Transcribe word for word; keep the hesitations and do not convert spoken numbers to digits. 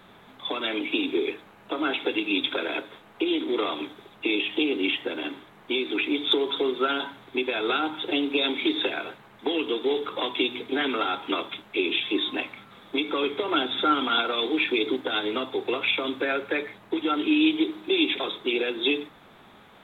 hanem hívő. Tamás pedig így felelt: én Uram és én Istenem. Jézus így szólt hozzá: mivel látsz engem, hiszel. Boldogok, akik nem látnak és hisznek. Mint ahogy Tamás számára a húsvét utáni napok lassan teltek, ugyanígy mi is azt érezzük,